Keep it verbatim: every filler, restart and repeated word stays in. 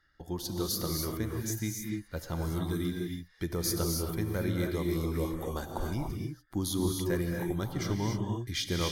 قرص داستامینوفن هستید و تمایل دارید به داستامینوفن برای ادامه این راه کمک کنید، بزرگترین کمک شما اجتناب